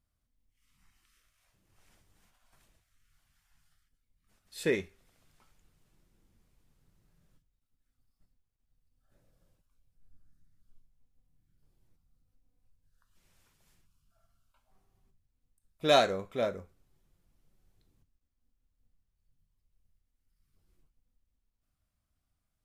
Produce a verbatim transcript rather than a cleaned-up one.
Sí. Claro, claro.